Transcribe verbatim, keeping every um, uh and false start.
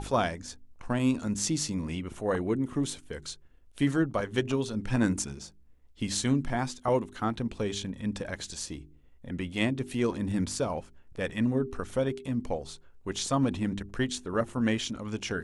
flags, praying unceasingly before a wooden crucifix, fevered by vigils and penances, he soon passed out of contemplation into ecstasy, and began to feel in himself that inward prophetic impulse which summoned him to preach the reformation of the Church.